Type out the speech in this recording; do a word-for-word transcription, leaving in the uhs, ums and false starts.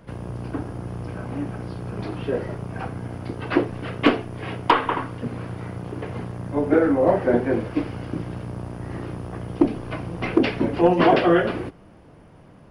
Oh, better than what I'm thinking. I told him what already.